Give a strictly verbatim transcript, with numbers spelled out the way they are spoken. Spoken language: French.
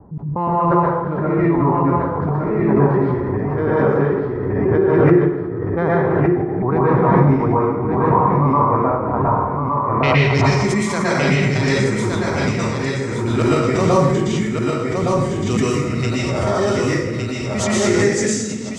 L'homme de Dieu, l'homme de Dieu,